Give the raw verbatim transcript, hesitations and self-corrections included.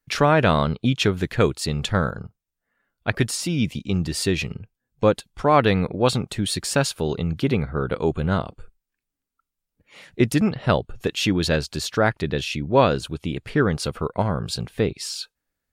tried on each of the coats in turn. I could see the indecision, but prodding wasn't too successful in getting her to open up. It didn't help that she was as distracted as she was with the appearance of her arms and face.